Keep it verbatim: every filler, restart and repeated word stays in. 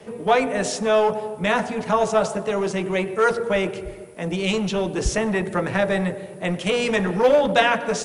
white as snow. Matthew tells us that there was a great earthquake, and the angel descended from heaven and came and rolled back the